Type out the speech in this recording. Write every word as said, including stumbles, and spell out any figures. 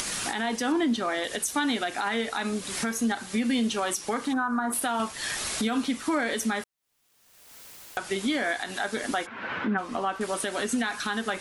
and I don't enjoy it. It's funny, like I, I'm the person that really enjoys working on myself. Yom Kippur is my of the year, and like, you know, a lot of people say, well, isn't that kind of like